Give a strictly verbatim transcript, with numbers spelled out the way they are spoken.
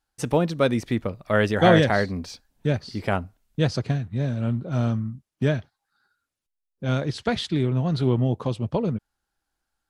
disappointed by these people, or is your heart oh, yes. hardened? Yes, you can. Yes, I can. Yeah, and um, yeah, uh, especially on the ones who are more cosmopolitan.